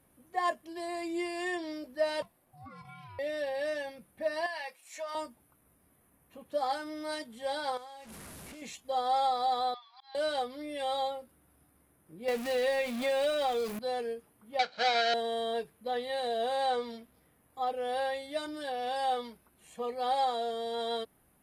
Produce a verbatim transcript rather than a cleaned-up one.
Dertliyim, dertliyim pek çok, tutanacak hiç dalım yok. Yedi yıldır yataktayım, arayanım soran